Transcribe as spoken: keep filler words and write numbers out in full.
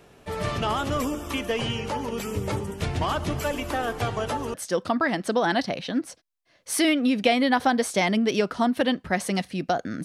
Still comprehensible annotations. Soon, you've gained enough understanding that you're confident pressing a few buttons.